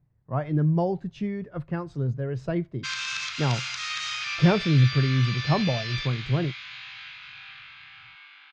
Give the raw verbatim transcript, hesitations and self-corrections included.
right? In the multitude of counselors, there is safety. Now, counselors are pretty easy to come by in twenty twenty.